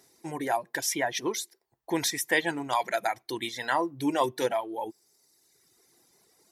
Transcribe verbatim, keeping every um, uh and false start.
Memorial Cassià Just consisteix en una obra d'art original d'una autora o autor.